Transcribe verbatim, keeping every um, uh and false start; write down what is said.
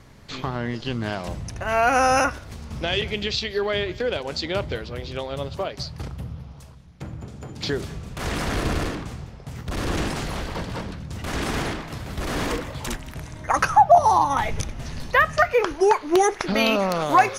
Fucking hell. Ah! Now you can just shoot your way through that once you get up there, as long as you don't land on the spikes. Shoot. Oh, come on! That freaking war warped me right